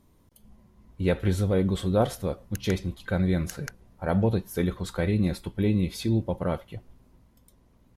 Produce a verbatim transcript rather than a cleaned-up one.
Я призываю государства, участники Конвенции, работать в целях ускорения вступления в силу Поправки.